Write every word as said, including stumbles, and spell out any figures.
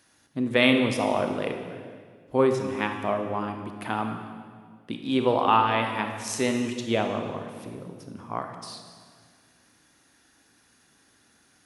In vain was all our labour, poison hath our wine become, the evil eye hath singed yellow our fields and hearts.